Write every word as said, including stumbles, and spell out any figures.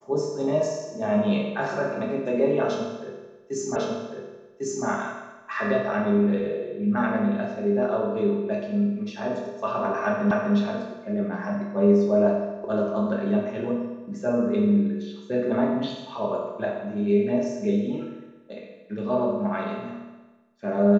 في وسط ناس، يعني اخرك انك انت جاي عشان ت- تسمع عشان ت- تسمع حاجات عن ال- المعلم الاثري ده او غيره، لكن مش عارف تتصاحب على حد حد مش عارف تتكلم مع حد كويس، ولا ولا تقضي ايام حلوه، بسبب ان الشخصيات اللي معاك مش صحابك، لا دي ناس جايين آه، لغرض معين يعني.